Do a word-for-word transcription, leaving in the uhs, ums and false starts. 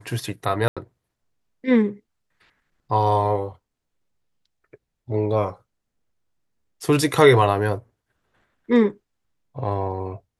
줄 수 있다면, 응. 어, 뭔가, 솔직하게 말하면, 응. 어,